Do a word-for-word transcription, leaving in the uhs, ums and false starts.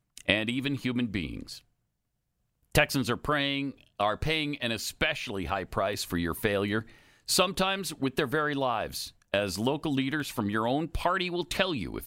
and even human beings. Texans are praying, are paying an especially high price for your failure, sometimes with their very lives, as local leaders from your own party will tell you if